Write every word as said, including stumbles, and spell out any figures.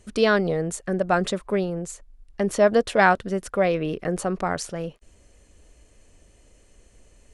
the onions and a bunch of greens, and serve the trout with its gravy and some parsley.